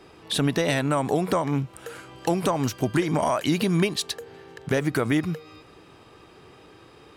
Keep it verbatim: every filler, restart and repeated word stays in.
som i dag handler om ungdommen, ungdommens problemer og ikke mindst, hvad vi gør ved dem.